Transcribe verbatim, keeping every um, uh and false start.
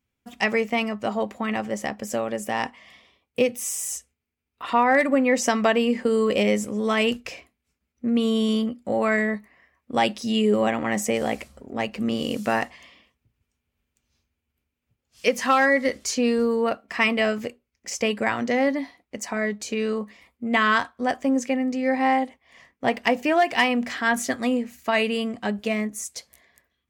everything of the whole point of this episode is that it's hard when you're somebody who is like me or like you. I don't want to say like like me, but it's hard to kind of stay grounded. It's hard to not let things get into your head. Like, I feel like I am constantly fighting against